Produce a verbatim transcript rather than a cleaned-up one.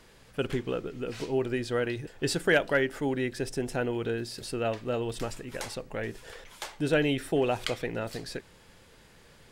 For the people that, that have ordered these already, it's a free upgrade for all the existing ten orders, so they'll, they'll automatically get this upgrade. There's only four left, I think now, I think six.